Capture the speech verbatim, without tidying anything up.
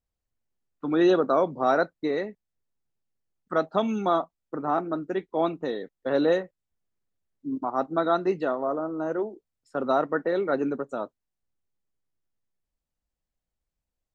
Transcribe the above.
तो मुझे ये बताओ, भारत के प्रथम अ, प्रधानमंत्री कौन थे पहले? महात्मा गांधी, जवाहरलाल नेहरू, सरदार पटेल, राजेंद्र प्रसाद।